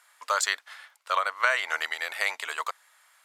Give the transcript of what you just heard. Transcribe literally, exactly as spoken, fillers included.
tällainen Väinö-niminen henkilö, joka